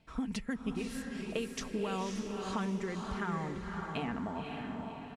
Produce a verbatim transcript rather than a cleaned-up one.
underneath a twelve hundred pound animal.